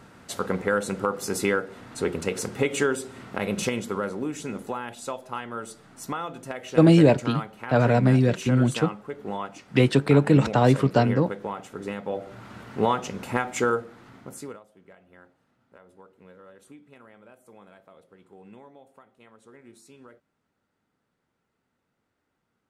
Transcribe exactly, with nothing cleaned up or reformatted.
for comparison purposes here, so we can take some pictures, and I can change the resolution, the flash, self-timers, smile detection. Yo me divertí, la verdad me divertí mucho. De hecho creo que lo estaba disfrutando. Launch and capture. Let's see what else we've got in here that I was working with earlier. Sweep panorama, that's the one that I thought was pretty cool. Normal front camera, so we're going to do scene rec.